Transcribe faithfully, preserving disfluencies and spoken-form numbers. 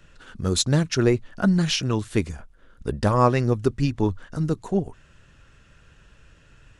most naturally a national figure, the darling of the people and the court.